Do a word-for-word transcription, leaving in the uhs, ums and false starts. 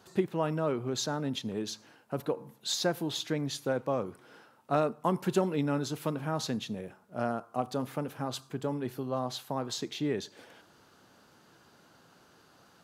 People I know who are sound engineers have got several strings to their bow. Uh, I'm predominantly known as a front-of-house engineer. Uh, I've done front-of-house predominantly for the last five or six years.